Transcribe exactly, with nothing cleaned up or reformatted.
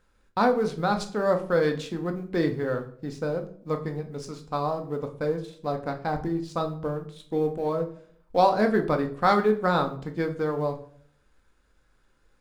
"I was master afraid she wouldn't be here," he said, looking at Missus Todd with a face like a happy sunburnt schoolboy, while everybody crowded round to give their wel